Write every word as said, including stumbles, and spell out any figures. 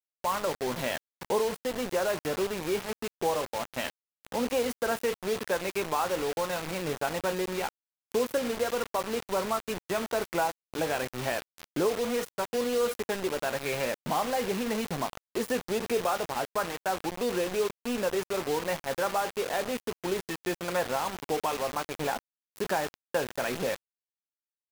पांडव कौन है, और उससे भी ज्यादा जरूरी ये है कि कौरव कौन है। उनके इस तरह से ट्वीट करने के बाद लोगों ने उन्हें निशाने पर ले लिया। सोशल मीडिया पर पब्लिक वर्मा की जमकर क्लास लगा रही है, लोग उन्हें शकुनी और शिखंडी बता रहे हैं। मामला यही नहीं थमा। इस ट्वीट के बाद भाजपा नेता गुड्डू रेड्डी और पी नरेश्वर गौड़ ने हैदराबाद के एडिक्ट पुलिस स्टेशन में राम गोपाल वर्मा के खिलाफ शिकायत दर्ज कराई है।